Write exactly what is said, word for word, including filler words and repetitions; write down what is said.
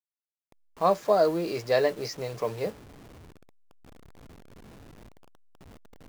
How far away is Jalan Isnin from here?